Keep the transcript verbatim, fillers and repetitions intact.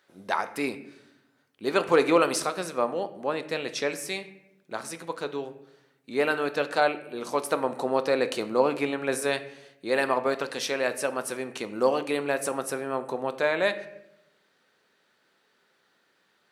דעתי, ליברפול הגיעו למשחק הזה ואמרו, בוא ניתן לצ'לסי להחזיק בכדור. יהיה לנו יותר קל ללחוץ אותם במקומות האלה, כי הם לא רגילים לזה. יהיה להם הרבה יותר קשה לייצר מצבים, כי הם לא רגילים לייצר מצבים במקומות האלה.